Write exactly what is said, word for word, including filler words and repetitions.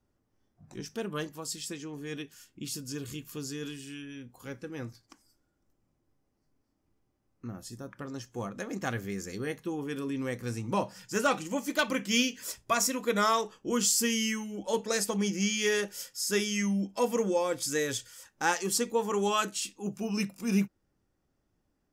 Eu espero bem que vocês estejam a ver isto a dizer rico fazeres uh, corretamente. Não, cidade de pernas para o ar. Devem estar a ver, Zé. Eu é que estou a ver ali no ecrãzinho. Bom, Zezocos, vou ficar por aqui. Passem no canal. Hoje saiu Outlast ao meio-dia. Saiu Overwatch, Zés. Ah, eu sei que o Overwatch, o público...